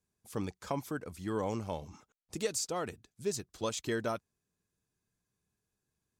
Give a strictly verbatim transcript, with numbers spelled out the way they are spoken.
from the comfort of your own home. To get started, visit plushcare dot com.